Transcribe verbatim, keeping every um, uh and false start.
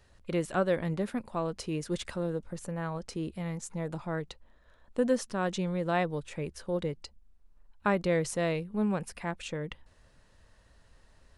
It is other and different qualities which color the personality and ensnare the heart, though the stodgy and reliable traits hold it, I dare say, when once captured.